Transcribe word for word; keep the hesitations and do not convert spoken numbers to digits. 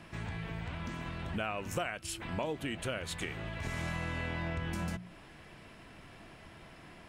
Now that's multitasking.